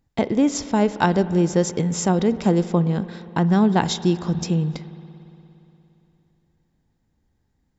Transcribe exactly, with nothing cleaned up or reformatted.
At least five other blazes in Southern California are now largely contained.